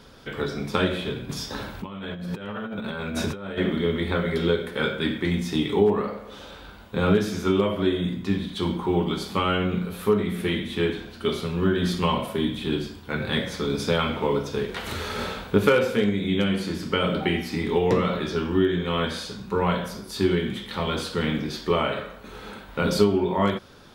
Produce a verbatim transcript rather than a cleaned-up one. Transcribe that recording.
Presentations. My name is Darren, and today we're going to be having a look at the B T Aura. Now, this is a lovely digital cordless phone, fully featured. It's got some really smart features and excellent sound quality. The first thing that you notice about the B T Aura is a really nice bright two inch colour screen display. That's all I